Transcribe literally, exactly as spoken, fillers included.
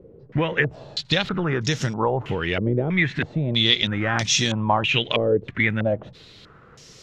Well, it's definitely a different role for you. I mean, I'm used to seeing you in the action, martial arts being the next